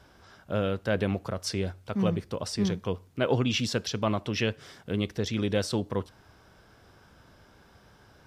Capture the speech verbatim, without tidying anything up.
té demokracie. Takhle hmm. bych to asi hmm. řekl. Neohlíží se třeba na to, že někteří lidé jsou proti